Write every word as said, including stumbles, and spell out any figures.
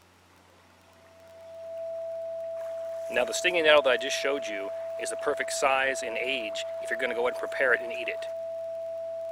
Now the stinging nettle that I just showed you is the perfect size and age if you're going to go ahead and prepare it and eat it.